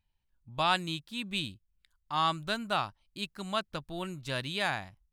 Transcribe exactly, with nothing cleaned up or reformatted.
वानिकी बी आमदन दा इक म्हत्तवपूर्ण जरिया ऐ।